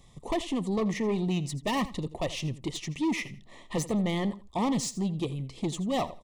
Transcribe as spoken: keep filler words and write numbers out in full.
The question of luxury leads back to the question of distribution. Has the man honestly gained his will?